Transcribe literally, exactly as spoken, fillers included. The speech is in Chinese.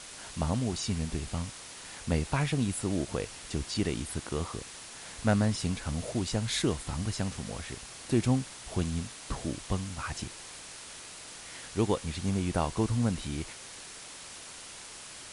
盲目信任对方，每发生一次误会就积累一次隔阂，慢慢形成互相设防的相处模式，最终婚姻土崩瓦解。如果你是因为遇到沟通问题